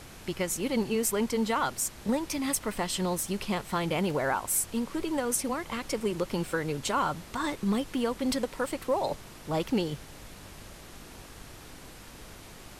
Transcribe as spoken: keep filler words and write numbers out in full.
Because you didn't use LinkedIn Jobs. LinkedIn has professionals you can't find anywhere else, including those who aren't actively looking for a new job, but might be open to the perfect role, like me.